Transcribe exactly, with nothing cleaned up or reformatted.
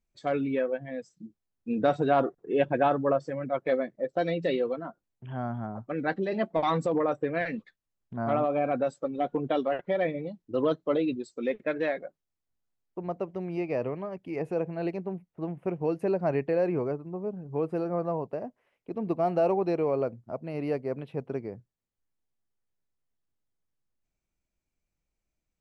छड़ लिए हुए हैं, दस हजार, एक हजार बड़ा सीमेंट रखे हुए हैं, ऐसा नहीं चाहिए होगा ना। हाँ हाँ अपन रख लेंगे पाँच सौ बड़ा सीमेंट, छड़ हाँ। वगैरह दस पंद्रह कुंटल रखे रहेंगे, जरूरत पड़ेगी जिसको लेकर जाएगा। तो मतलब तुम ये कह रहे हो ना कि ऐसे रखना, लेकिन तुम तुम फिर होलसेलर, हाँ रिटेलर ही होगा तुम तो। फिर होलसेलर का मतलब होता है कि तुम दुकानदारों को दे रहे हो अलग, अपने एरिया के, अपने क्षेत्र के।